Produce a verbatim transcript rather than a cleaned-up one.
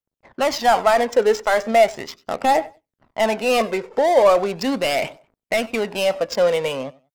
let's jump right into this first message, okay? And again, before we do that, thank you again for tuning in.